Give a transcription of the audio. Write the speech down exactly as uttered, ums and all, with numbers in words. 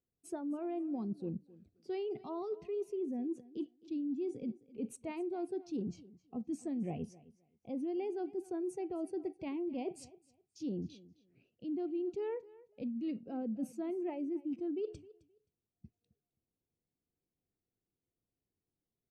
summer and monsoon. So in all three seasons it changes, it, its times also change of the sunrise as well as of the sunset, also the time gets changed. In the winter it, uh, the sun rises little bit